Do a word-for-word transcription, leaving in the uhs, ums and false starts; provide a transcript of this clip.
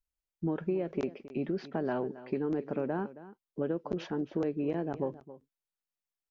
Murgiatik hiruzpalau kilometrora Oroko santuegia dago.